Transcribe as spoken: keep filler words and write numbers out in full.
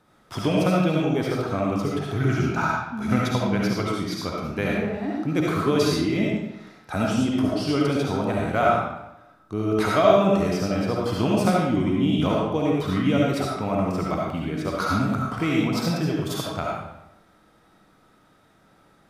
부동산 정국에서 당한 것을 되돌려준다. 뭐 이런 차원으로 해석할 수 있을 것 같은데, 근데 그것이 단순히 복수열전 차원이 아니라 그 다가오는 대선에서 부동산 요인이 여권에 불리하게 작동하는 것을 막기 위해서 강력한 프레임을 선제적으로 쳤다.